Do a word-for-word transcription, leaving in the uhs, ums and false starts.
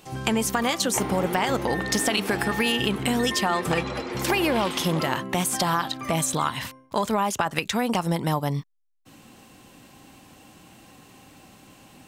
And there's financial support available to study for a career in early childhood. Three-year-old Kinder. Best start, best life. Authorised by the Victorian Government, Melbourne.